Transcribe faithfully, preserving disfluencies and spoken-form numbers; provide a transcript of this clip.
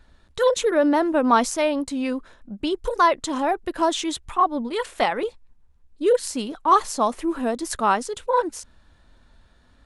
Don't you remember my saying to you, be polite to her because she's probably a fairy? You see, I saw through her disguise at once.